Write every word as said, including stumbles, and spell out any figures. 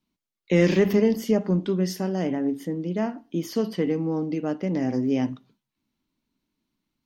Erreferentzia puntu bezala erabiltzen dira izotz eremu handi baten erdian.